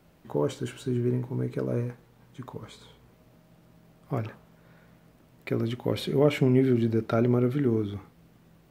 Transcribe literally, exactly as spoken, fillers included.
costas para vocês verem como é que ela é de costas. Olha, aquela de costas. Eu acho um nível de detalhe maravilhoso.